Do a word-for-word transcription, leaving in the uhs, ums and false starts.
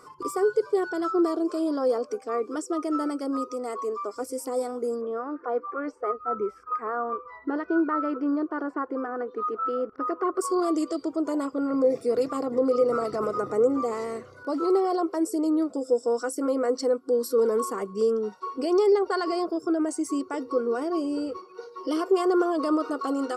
Isang tip nga pala, kung meron kayong loyalty card, mas maganda na gamitin natin to kasi sayang din yung five percent na discount. Malaking bagay din yun para sa ating mga nagtitipid. Pagkatapos ko nga dito, pupunta na ako ng Mercury para bumili ng mga gamot na paninda. Huwag nyo na nga lang pansinin yung kuko ko kasi may mancha ng puso ng saging. Ganyan lang talaga yung kuko na masisipag, kunwari. Lahat nga ng mga gamot na paninda